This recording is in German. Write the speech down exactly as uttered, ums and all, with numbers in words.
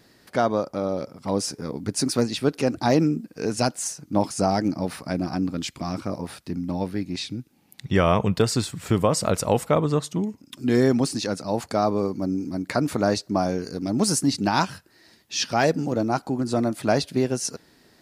Aufgabe äh, raus, äh, beziehungsweise ich würde gern einen äh, Satz noch sagen auf einer anderen Sprache, auf dem Norwegischen. Ja, und das ist für was? Als Aufgabe, sagst du? Nee, muss nicht als Aufgabe. Man, man kann vielleicht mal, man muss es nicht nachschreiben oder nachgoogeln, sondern vielleicht wäre es